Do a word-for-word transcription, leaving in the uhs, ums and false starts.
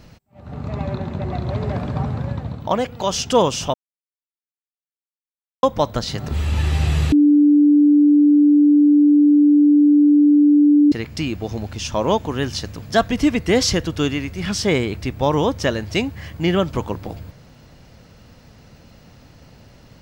অনেক কষ্ট পদ্মা সেতু একটি বহুমুখী সড়ক ও রেল সেতু, যা পৃথিবীতে সেতু তৈরির ইতিহাসে একটি বড় চ্যালেঞ্জিং নির্মাণ প্রকল্প।